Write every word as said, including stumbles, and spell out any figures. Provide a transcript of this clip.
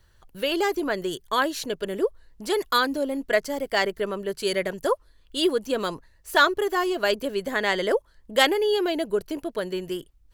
వేలాది మంది ఆయుష్ నిపుణులు జన్ ఆందోలణ్ ప్రచార కార్యక్రమంలో చేరడంతో ఈ ఉద్యమం సాంప్రదాయ వైద్య విధానాలలో గణనీయమైన గుర్తింపు పొందింది.